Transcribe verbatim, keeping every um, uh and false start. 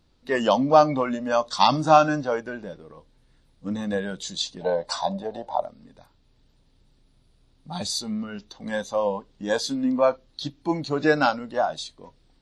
영광 돌리며 감사하는 저희들 되도록 은혜 내려 주시기를 간절히 바랍니다. 말씀을 통해서 예수님과 기쁜 교제 나누게 하시고